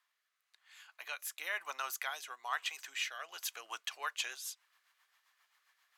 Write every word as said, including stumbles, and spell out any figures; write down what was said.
I got scared when those guys were marching through Charlottesville with torches.